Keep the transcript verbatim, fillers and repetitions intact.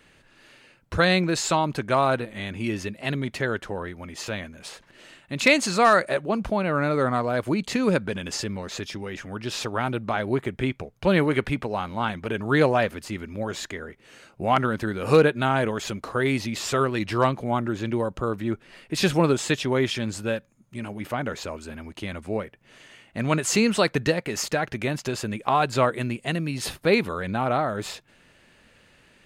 praying this psalm to God, and he is in enemy territory when he's saying this. And chances are, at one point or another in our life, we too have been in a similar situation. We're just surrounded by wicked people. Plenty of wicked people online, but in real life, it's even more scary. Wandering through the hood at night, or some crazy, surly drunk wanders into our purview. It's just one of those situations that, you know, we find ourselves in and we can't avoid. And when it seems like the deck is stacked against us and the odds are in the enemy's favor and not ours,